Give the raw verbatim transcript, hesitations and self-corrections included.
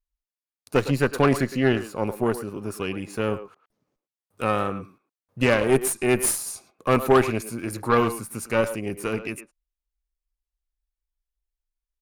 So she said twenty-six years on the force with this lady. So, um, yeah, it's it's unfortunate. It's, it's gross. It's disgusting. It's like it's